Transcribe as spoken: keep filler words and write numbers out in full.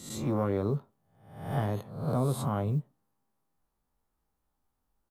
U R L, add dollar sign,